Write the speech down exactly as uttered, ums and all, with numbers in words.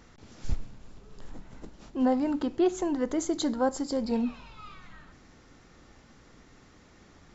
новинки песен две тысячи двадцать один